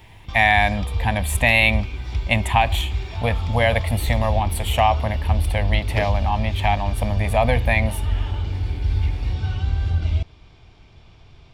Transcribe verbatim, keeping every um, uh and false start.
and kind of staying in touch with where the consumer wants to shop when it comes to retail and omnichannel and some of these other things.